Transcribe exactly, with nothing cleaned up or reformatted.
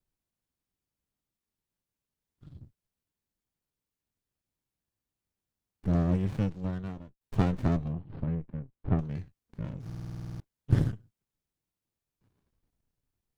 No, you should learn how to time travel so you can tell me. 'Cause